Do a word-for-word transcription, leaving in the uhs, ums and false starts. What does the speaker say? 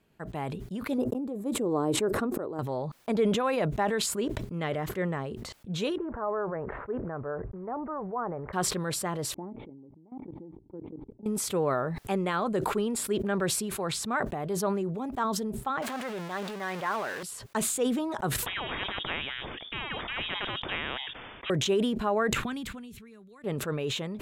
bed, you can individualize your comfort level and enjoy a better sleep night after night. J D Power ranks Sleep Number number one in customer satisfaction with mattresses purchased in-store. And now the Queen Sleep Number C four Smart Bed is only one thousand five hundred ninety-nine dollars, a saving of For J D Power twenty twenty-three award information,